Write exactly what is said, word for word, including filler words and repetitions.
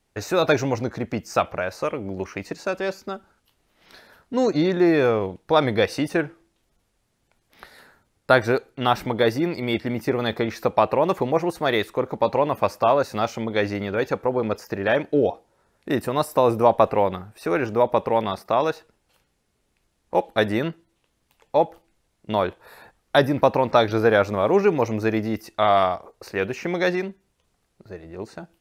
Сюда также можно крепить саппрессор, глушитель, соответственно. Ну или пламя-гаситель. Также наш магазин имеет лимитированное количество патронов, и можем смотреть, сколько патронов осталось в нашем магазине. Давайте попробуем, отстреляем. О, видите, у нас осталось два патрона. Всего лишь два патрона осталось. Оп, один. Оп, ноль. Один патрон также заряженного оружия. Можем зарядить а, следующий магазин. Зарядился.